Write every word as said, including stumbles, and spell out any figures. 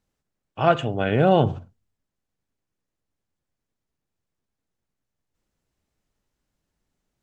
아, 정말요?